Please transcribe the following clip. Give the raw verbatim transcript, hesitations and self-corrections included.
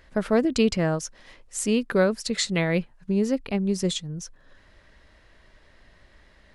For further details, see Grove's Dictionary of Music and Musicians.